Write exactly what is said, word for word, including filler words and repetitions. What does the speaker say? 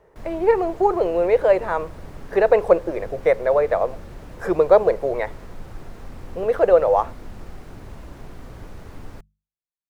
ไอ้ที่มึงพูดเหมือนมึงไม่เคยทำคือถ้าเป็นคนอื่นนะกูเก็ตนะเว้ยแต่ว่าคือมึงก็เหมือนกูไงมึงไม่เคยโดนเหรอวะ